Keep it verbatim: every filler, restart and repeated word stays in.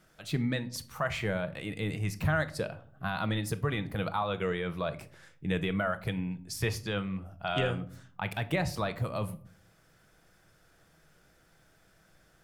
Such immense pressure in, in his character. Uh, I mean, it's a brilliant kind of allegory of like, you know, the American system. Um, yeah. I, I guess like of